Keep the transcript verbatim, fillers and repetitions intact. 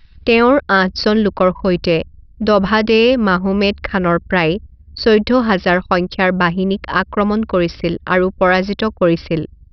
তেওঁৰ আঠজন লোকৰ সৈতে দভাদেয়ে মাহোমেদ খানৰ প্ৰায় চৈধ্য হাজাৰ সংখ্যাৰ বাহিনীক আক্ৰমণ কৰিছিল আৰু পৰাজিত কৰিছিল।